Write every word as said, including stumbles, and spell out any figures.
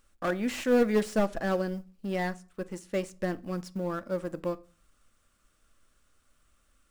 "Are you sure of yourself, Ellen?" he asked, with his face bent once more over the book.